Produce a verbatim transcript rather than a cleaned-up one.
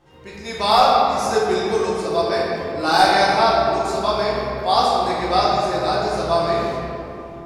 पिछली बार इसे बिल को लोकसभा में लाया गया था, लोकसभा में पास होने के बाद इसे राज्यसभा में